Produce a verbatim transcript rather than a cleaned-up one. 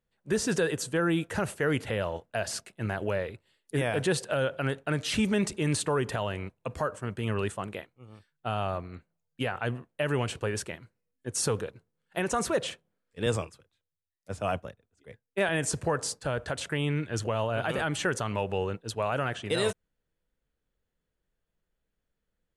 This is a, it's very kind of fairy tale-esque in that way. It, yeah. Just a, an, an achievement in storytelling apart from it being a really fun game. Mm-hmm. Um, yeah, I, everyone should play this game. It's so good. And it's on Switch. It is on Switch. That's how I played it. It's great. Yeah, and it supports t- touchscreen as well. Mm-hmm. I, I'm sure it's on mobile as well. I don't actually know. It is